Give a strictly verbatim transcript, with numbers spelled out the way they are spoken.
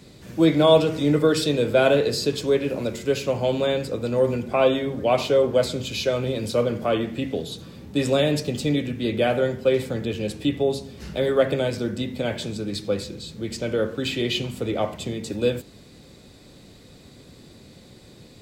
We acknowledge that the University of Nevada is situated on the traditional homelands of the Northern Paiute, Washoe, Western Shoshone, and Southern Paiute peoples. These lands continue to be a gathering place for Indigenous peoples, and we recognize their deep connections to these places. We extend our appreciation for the opportunity to live